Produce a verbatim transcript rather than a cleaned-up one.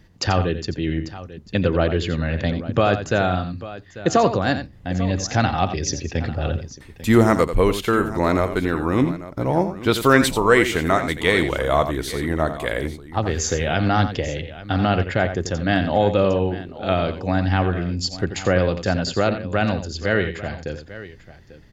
touted to be in the writer's room or anything, but um, it's all Glenn. I mean, it's kind of obvious if you think about it. Do you have a poster of Glenn up in your room at all? Just for inspiration, not in a gay way, obviously. You're not gay. Obviously, I'm not gay. I'm not attracted to men, although uh, Glenn Howerton's portrayal of Dennis Reynolds is very attractive.